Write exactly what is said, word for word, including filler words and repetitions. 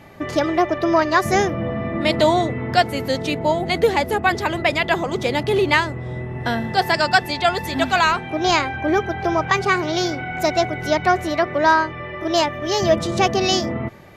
Kiếm đâu của tôi mua nhớ sư. Mẹ tu, có gì từ truy bố nên tôi hãy cho ban trả luôn bé nhá cho họ lúc chuyện nào cái gì nào. Có sao có gì cho lúc gì đó có lo. Cô nè, cô lúc của tôi mua ban trả hàng ly, giờ đây của chị ở đâu gì đâu cô lo. Cô nè, cô yên nhớ chị trai cái ly.